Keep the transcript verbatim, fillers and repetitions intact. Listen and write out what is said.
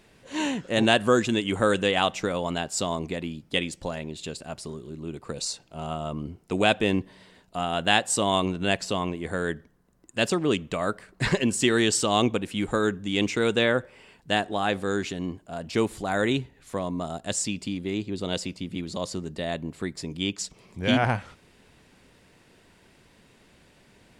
And that version that you heard, the outro on that song, Geddy Geddy's playing, is just absolutely ludicrous. Um, The Weapon, uh, that song, the next song that you heard, that's a really dark and serious song, but if you heard the intro there, that live version, uh, Joe Flaherty from uh, S C T V, he was on S C T V, he was also the dad in Freaks and Geeks. Yeah. He,